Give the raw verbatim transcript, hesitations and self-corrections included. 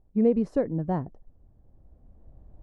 You may be certain of that.